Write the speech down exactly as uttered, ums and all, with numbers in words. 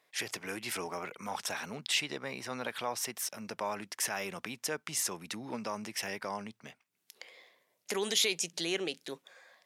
Das ist vielleicht eine blöde Frage, aber macht es auch einen Unterschied, wenn in so einer Klasse jetzt ein paar Leute sagen noch ein bisschen etwas, so wie du, und andere sagen gar nichts mehr? Der Unterschied sind die Lehrmittel.